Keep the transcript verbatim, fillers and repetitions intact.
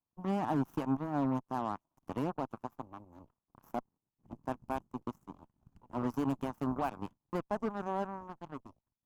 Mes a diciembre aún estaba tres o cuatro casas más, ¿no? O sea, en tal parte que sí. A veces me quedé en guardia. Después me robaron una carretilla.